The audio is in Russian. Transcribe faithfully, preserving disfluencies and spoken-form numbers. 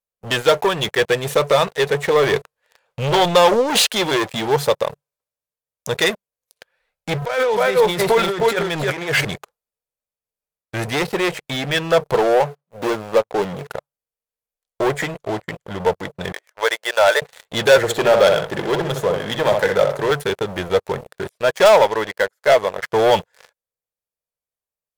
Беззаконник — это не сатан, это человек. Но наускивает его сатан. Окей? И Павел, Павел здесь не использует термин «грешник». Здесь речь именно про беззаконника. Очень-очень любопытная вещь. В оригинале и даже в синодальном переводе мы с вами видим, а когда откроется этот беззаконник. То есть сначала вроде как сказано, что он